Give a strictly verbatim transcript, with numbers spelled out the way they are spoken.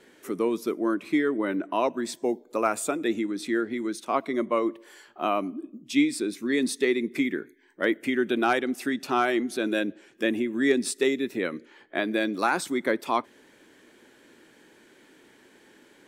For those that weren't here, when Aubrey spoke the last Sunday he was here, he was talking about um, Jesus reinstating Peter. Right? Peter denied him three times, and then, then he reinstated him. And then last week I talked